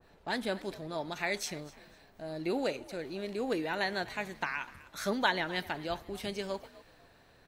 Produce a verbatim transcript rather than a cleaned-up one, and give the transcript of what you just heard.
完全不同的，我们还是请呃刘伟，就是因为刘伟原来呢他是打横板两面反脚弧圈结合。